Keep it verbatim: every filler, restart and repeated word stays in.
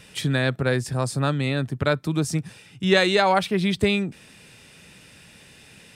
né, pra esse relacionamento e pra tudo, assim. E aí eu acho que a gente tem...